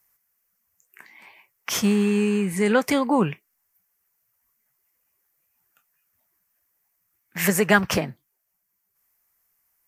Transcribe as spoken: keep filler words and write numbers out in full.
כי זה לא תרגול. וזה גם כן.